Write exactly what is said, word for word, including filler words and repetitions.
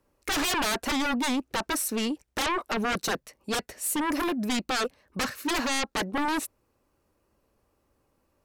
ततः नाथयोगी तपस्वी तम् अवोचत् यत् सिंहलद्वीपे बह्व्यः पद्मिनीः